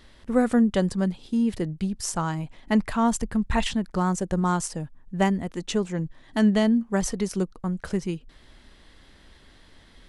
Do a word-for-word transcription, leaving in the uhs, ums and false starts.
The reverend gentleman heaved a deep sigh, and cast a compassionate glance at the master, then at the children, and then rested his look on Clytie.